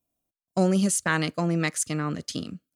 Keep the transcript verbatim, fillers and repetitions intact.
only Hispanic, only Mexican on the team.